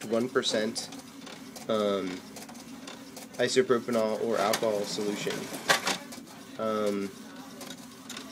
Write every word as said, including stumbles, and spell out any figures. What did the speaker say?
one percent um, isopropanol or alcohol solution. Um,